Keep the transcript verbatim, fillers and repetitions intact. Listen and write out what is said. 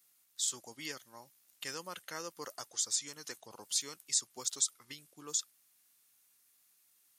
Su gobierno quedó marcado por acusaciones de corrupción y supuestos vínculos